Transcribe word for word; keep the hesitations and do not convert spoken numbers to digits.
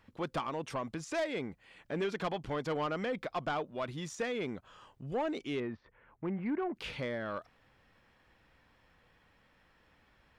what Donald Trump is saying. And there's a couple points I want to make about what he's saying. One is, when you don't care